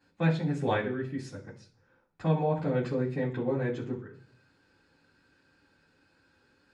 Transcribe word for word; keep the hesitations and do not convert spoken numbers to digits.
flashing his light every few seconds. Tom walked on until he came to one edge of the roof.